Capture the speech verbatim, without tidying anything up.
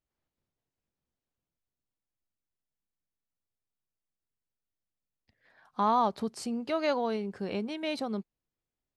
아, 저 진격의 거인 그 애니메이션은